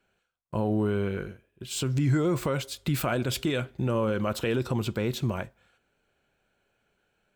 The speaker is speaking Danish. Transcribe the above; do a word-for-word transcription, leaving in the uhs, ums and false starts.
Og øh, så vi hører jo først de fejl, der sker, når materialet kommer tilbage til mig.